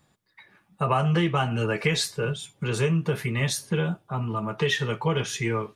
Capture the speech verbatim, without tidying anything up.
A banda i banda d'aquestes presenta finestra amb la mateixa decoració